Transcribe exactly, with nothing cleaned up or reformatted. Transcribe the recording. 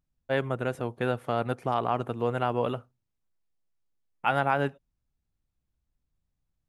ايام مدرسة وكده، فنطلع على العرض اللي هو نلعب عقلة. انا العادة دي